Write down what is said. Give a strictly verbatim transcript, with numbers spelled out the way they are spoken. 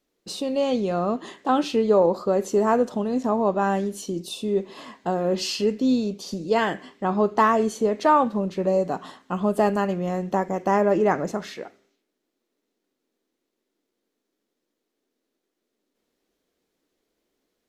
训练营，当时有和其他的同龄小伙伴一起去，呃，实地体验，然后搭一些帐篷之类的，然后在那里面大概待了一两个小时。